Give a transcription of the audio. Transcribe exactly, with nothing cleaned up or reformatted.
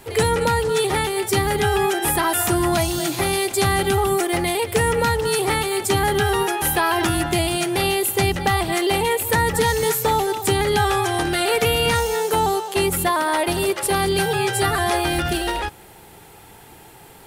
मांगी है जरूर सासू आई है जरूर, नेक मांगी है जरूर। साड़ी देने से पहले सजन सोच लो, मेरी अंगों की साड़ी चली जाएगी।